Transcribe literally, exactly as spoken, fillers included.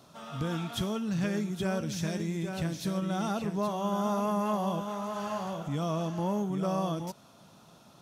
بنت الحیدر شریکة الارباب یا مولات